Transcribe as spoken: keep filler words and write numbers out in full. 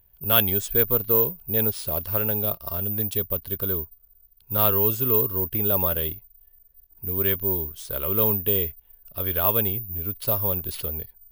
నా న్యూస్ పేపర్తో నేను సాధారణంగా ఆనందించే పత్రికలు నా రోజులో రొటీన్లా మారాయి. నువ్వు రేపు సెలవులో ఉంటే అవి రావని నిరుత్సాహం అనిపిస్తోంది.